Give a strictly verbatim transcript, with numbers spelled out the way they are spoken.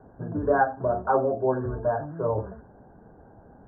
to do that, but I won't bore you with that. So